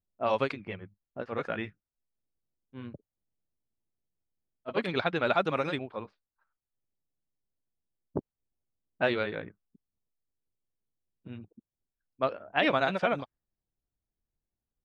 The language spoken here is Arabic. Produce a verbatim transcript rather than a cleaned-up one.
اه فايكنج جامد، أنا اتفرجت عليه. امم. فايكنج لحد ما لحد ما الراجل يموت خلاص. ايوه ايوه ايوه. امم. ما... ايوه، ما انا انا فعلا